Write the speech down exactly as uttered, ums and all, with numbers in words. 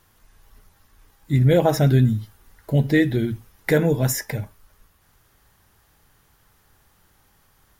Il meurt à Saint-Denis, comté de Kamouraska.